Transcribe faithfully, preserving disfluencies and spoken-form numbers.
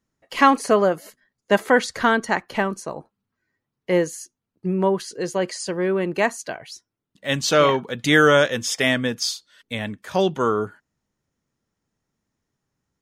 council of the first contact council is most is like Saru and guest stars. And so yeah. Adira and Stamets and Culber